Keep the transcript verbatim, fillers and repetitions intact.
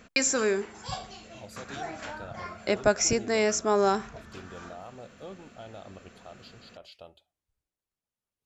Записываю. Эпоксидная смола.